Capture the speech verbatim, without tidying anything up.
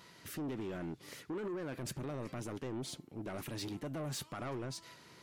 Fin de Vigan, una novel·la que ens parla del pas del temps, de la fragilitat de les paraules